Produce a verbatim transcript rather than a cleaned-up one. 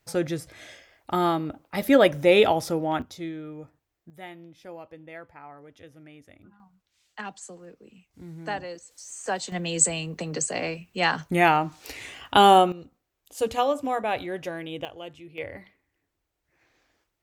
also just, um, I feel like they also want to then show up in their power, which is amazing. Wow. Absolutely. Mm-hmm. That is such an amazing thing to say. Yeah. Yeah. Um, so tell us more about your journey that led you here.